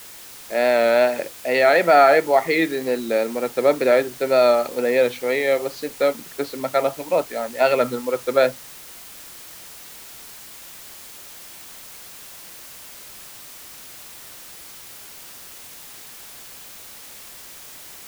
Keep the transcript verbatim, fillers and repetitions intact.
آه، هي عيبها عيب وحيد إن ال- المرتبات بتاعتها بتبقى قليلة شوية، بس أنت بتكتسب مكانها خبرات يعني أغلى من المرتبات.